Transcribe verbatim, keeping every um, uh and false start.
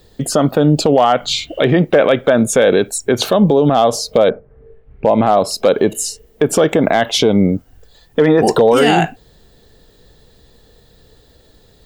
It's something to watch. I think that, like Ben said, it's it's from Blumhouse, but Blumhouse, but it's it's like an action. I mean, it's well, gory. Yeah.